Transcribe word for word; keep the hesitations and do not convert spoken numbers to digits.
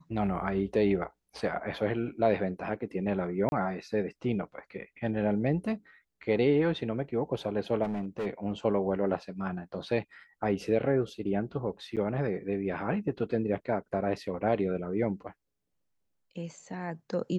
No, no, ahí te iba. O sea, eso es el- la desventaja que tiene el avión a ese destino, pues que generalmente, creo, si no me equivoco, sale solamente un solo vuelo a la semana. Entonces, ahí se reducirían tus opciones de, de viajar y que tú tendrías que adaptar a ese horario del avión, pues. Exacto.